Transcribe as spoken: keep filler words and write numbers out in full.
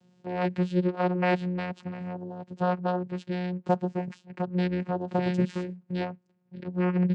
Like to see the right imagine match, and I have a lot to talk about this game. Couple things, maybe a couple things, yeah.